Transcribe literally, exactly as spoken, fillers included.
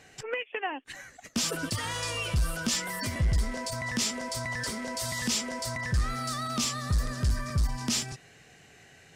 Commissioner!